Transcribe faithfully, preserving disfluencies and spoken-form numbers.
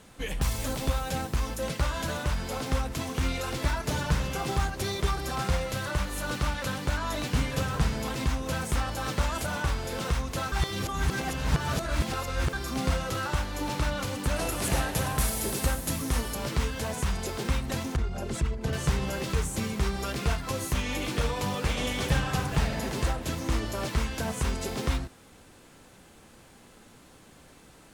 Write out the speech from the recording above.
Kamu ada, aku terpana, kamu aku hilang kata, kamu buat tidur tak enak sampai naik gila. Maniku rasa tak basa, aku tak boleh. Aku lelah, aku mau terus kata. Jantungku palpitasi, cukup indahku, halusinasi. Mari kesini, marilah kau Sinolina. Jantungku palpitasi, cukup